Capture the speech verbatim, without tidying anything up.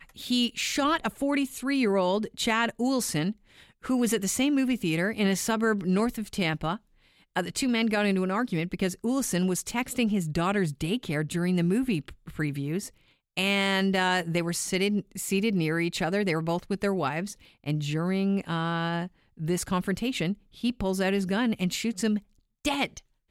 he shot a forty-three-year-old, Chad Oulson, who was at the same movie theater in a suburb north of Tampa. Uh, the two men got into an argument because Oulson was texting his daughter's daycare during the movie p- previews, and uh, they were sitting, seated near each other. They were both with their wives, and during uh, this confrontation, he pulls out his gun and shoots him dead.